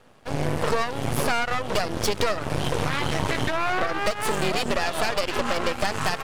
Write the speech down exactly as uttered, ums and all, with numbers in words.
Gong, sorong, dan cedor. Rontek sendiri berasal dari kependekan kata